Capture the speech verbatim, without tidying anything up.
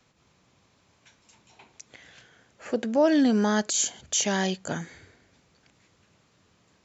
футбольный матч чайка